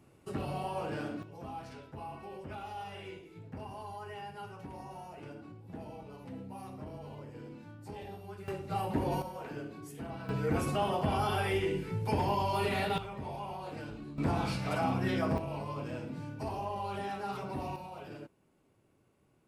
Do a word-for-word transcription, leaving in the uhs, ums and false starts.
Полем плачет попугай, поле над полем, голову покоен, будет доволен, взгляды раздолбай. Поле над полем, наш корабль голен, поле над полем.